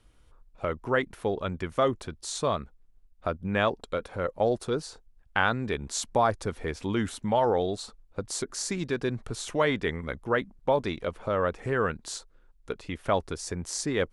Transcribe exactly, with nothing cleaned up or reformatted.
Her grateful and devoted son had knelt at her altars, and, in spite of his loose morals, had succeeded in persuading the great body of her adherents that he felt a sincere